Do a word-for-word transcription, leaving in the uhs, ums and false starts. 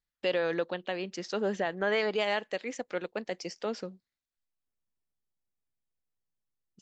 pero lo cuenta bien chistoso. O sea, no debería darte risa, pero lo cuenta chistoso.